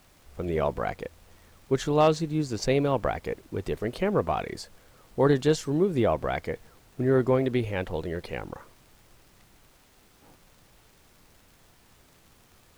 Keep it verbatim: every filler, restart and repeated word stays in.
from the L bracket, which allows you to use the same L bracket with different camera bodies, or to just remove the L bracket when you are going to be hand holding your camera.